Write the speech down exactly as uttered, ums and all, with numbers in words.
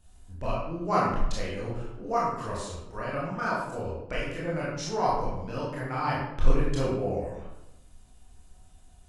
But one potato, one crust of bread, a mouthful of bacon, and a drop of milk, and I put it to warm.